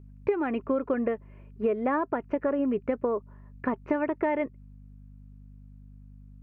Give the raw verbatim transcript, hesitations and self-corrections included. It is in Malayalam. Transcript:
ഒറ്റ മണിക്കൂർ കൊണ്ട് എല്ലാ പച്ചക്കറിയും വിറ്റപ്പോ കച്ചവടക്കാരൻ